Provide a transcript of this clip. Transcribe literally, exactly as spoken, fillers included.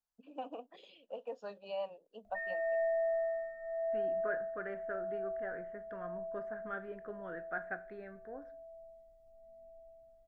Es que soy bien impaciente. Sí, por, por eso digo que a veces tomamos cosas más bien como de pasatiempos